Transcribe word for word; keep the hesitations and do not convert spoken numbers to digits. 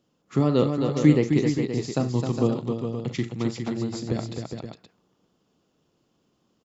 Throughout the three decades, some notable achievements under his belt.